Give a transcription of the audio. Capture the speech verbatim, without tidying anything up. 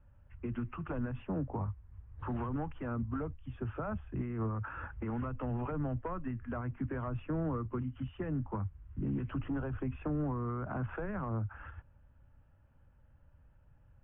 et de toute la nation, quoi. Il faut vraiment qu'il y ait un bloc qui se fasse et, euh, et on n'attend vraiment pas des, de la récupération euh, politicienne, quoi. Il y a toute une réflexion euh, à faire.